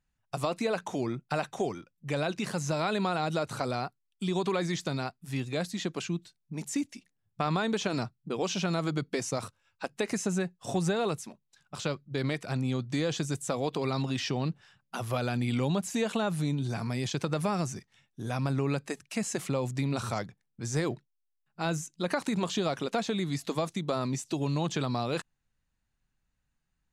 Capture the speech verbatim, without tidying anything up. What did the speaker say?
עברתי על הכל, על הכל, גללתי חזרה למעלה עד להתחלה, לראות אולי זה השתנה, והרגשתי שפשוט מיציתי. פעמיים בשנה, בראש השנה ובפסח, הטקס הזה חוזר על עצמו. עכשיו, באמת, אני יודע שזה צרות עולם ראשון, אבל אני לא מצליח להבין למה יש את הדבר הזה. למה לא לתת כסף לעובדים לחג? וזהו. אז לקחתי את מכשיר ההקלטה שלי והסתובבתי במסתרונות של המערכת,